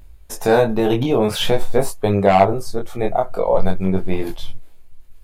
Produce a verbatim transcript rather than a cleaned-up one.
Der Regierungschef Westbengalens wird von den Abgeordneten gewählt.